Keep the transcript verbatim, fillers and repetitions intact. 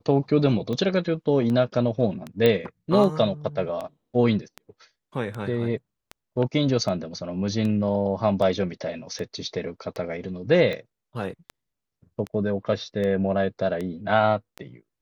東京でもどちらかというと田舎の方なんで、農家の方あが多いんですよ。あ、はいはいはい。で、ご近所さんでもその無人の販売所みたいのを設置してる方がいるので、はい。そこでお貸してもらえたらいいなっていう。